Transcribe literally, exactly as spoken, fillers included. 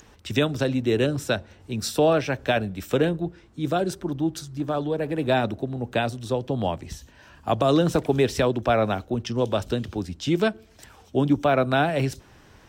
Tivemos a liderança em soja, carne de frango e vários produtos de valor agregado, como no caso dos automóveis. A balança comercial do Paraná continua bastante positiva, onde o Paraná é responsável